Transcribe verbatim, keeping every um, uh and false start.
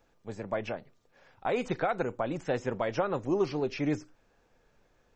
в Азербайджане. А эти кадры полиция Азербайджана выложила через